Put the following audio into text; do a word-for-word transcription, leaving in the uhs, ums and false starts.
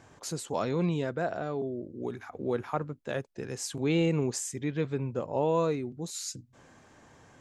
نكسس وايونيا بقى والح- والحرب بتاعت الاسوين والثري ريفن اي. وبص